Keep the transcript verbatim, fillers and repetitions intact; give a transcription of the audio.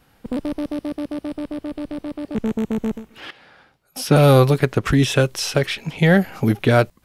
So look at the presets section here. We've got